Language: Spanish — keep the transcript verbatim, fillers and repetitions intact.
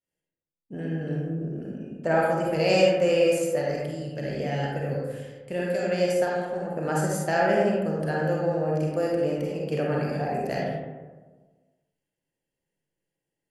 mm, trabajos diferentes, estar de aquí para allá, pero creo que ahora ya estamos como que más estables encontrando como el tipo de clientes que quiero manejar y tal.